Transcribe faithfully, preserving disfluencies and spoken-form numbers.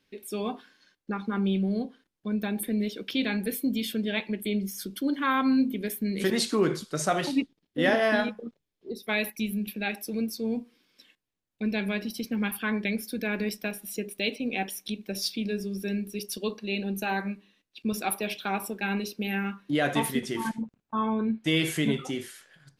so nach einer Memo. Und dann finde ich, okay, dann wissen die schon direkt, mit wem die es zu tun haben. Die wissen, finde ich gut. Das habe ich. Ja, ja, ja. Ich weiß, die sind vielleicht so und so. Und dann wollte ich dich nochmal fragen, denkst du dadurch, dass es jetzt Dating-Apps gibt, dass viele so sind, sich zurücklehnen und sagen, ich muss auf der Straße gar nicht mehr... Ja, definitiv. Definitiv.